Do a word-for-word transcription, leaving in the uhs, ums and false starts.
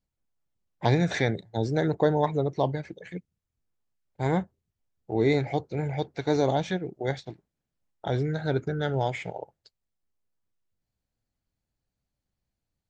عايزين نتخانق، احنا عايزين نعمل قائمة واحدة نطلع بيها في الآخر، فاهمة؟ وإيه، نحط نحط كذا العاشر ويحصل. عايزين إن احنا الاتنين نعمل عشرة مع بعض.